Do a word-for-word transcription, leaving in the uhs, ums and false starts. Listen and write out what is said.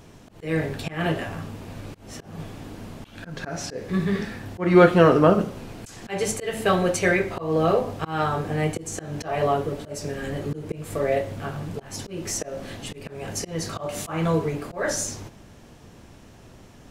there in Canada. So. Fantastic. Mm-hmm. What are you working on at the moment? I just did a film with Terry Polo, um, and I did some dialogue replacement on it, looping for it um, last week, so it should be coming out soon. It's called Final Recourse.